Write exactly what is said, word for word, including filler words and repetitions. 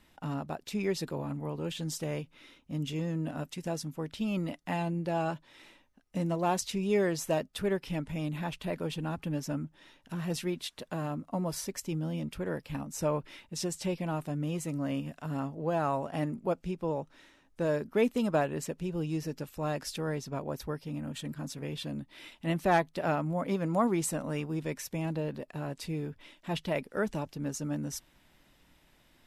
uh, about two years ago on World Oceans Day in June of two thousand fourteen. And uh, in the last two years, that Twitter campaign, hashtag Ocean Optimism, uh, has reached um, almost sixty million Twitter accounts. So it's just taken off amazingly uh, well. And what people... The great thing about it is that people use it to flag stories about what's working in ocean conservation. And in fact, uh, more even more recently, we've expanded uh, to hashtag Earth Optimism, and this